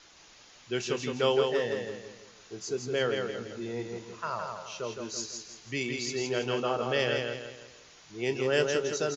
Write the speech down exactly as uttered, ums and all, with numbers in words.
There shall be no end. And said Mary unto the angel, How shall this be, seeing I know not a man? And the angel answered and said